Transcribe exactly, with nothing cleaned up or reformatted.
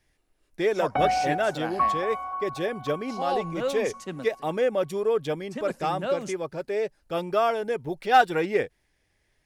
તે લગભગ એના જેવું છે કે જેમ જમીન માલિક ઈચ્છે કે અમે મજૂરો જમીન પર કામ કરતી વખતે કંગાળ અને ભૂખ્યા જ રહીએ.